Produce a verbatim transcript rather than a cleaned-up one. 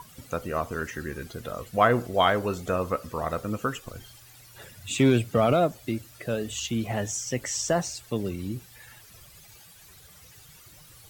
that the author attributed to Dove. Why why was Dove brought up in the first place? She was brought up because she has successfully